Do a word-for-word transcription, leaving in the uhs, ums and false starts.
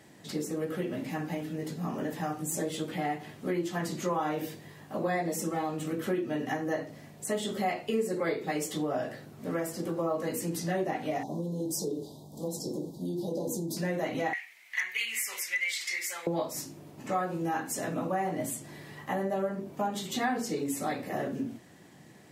It was a recruitment campaign from the Department of Health and Social Care, really trying to drive awareness around recruitment and that social care is a great place to work. The rest of the world don't seem to know that yet, and we need to. The rest of the U K don't seem to know that yet. And these sorts of initiatives are what's driving that um, awareness. And then there are a bunch of charities like um,